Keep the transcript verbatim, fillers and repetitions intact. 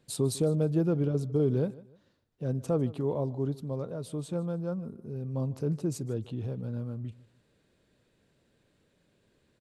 Sosyal medyada biraz böyle. Yani tabii ki o algoritmalar, yani sosyal medyanın e, mantalitesi belki hemen hemen bir